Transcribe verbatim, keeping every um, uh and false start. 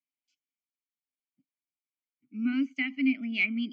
Most definitely. I mean,